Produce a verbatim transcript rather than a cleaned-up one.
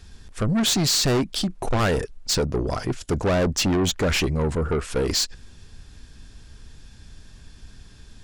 "For mercy's sake, keep quiet," said the wife, the glad tears gushing over her face.